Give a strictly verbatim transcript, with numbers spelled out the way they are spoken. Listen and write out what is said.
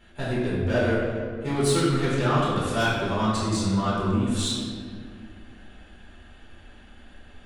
Had he been better, he would certainly have doubted the fact of Auntie's and my beliefs.